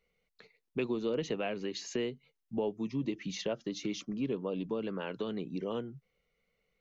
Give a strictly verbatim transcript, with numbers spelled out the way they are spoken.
به گزارش ورزش سه با وجود پیشرفت چشمگیر والیبال مردان ایران